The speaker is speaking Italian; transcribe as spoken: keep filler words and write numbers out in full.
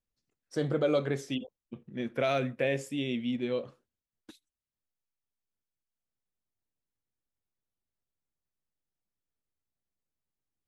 Sempre bello aggressivo, tra i testi e i video.